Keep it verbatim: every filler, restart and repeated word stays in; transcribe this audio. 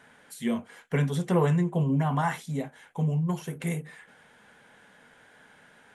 Pero entonces te lo venden como una magia, como un no sé qué.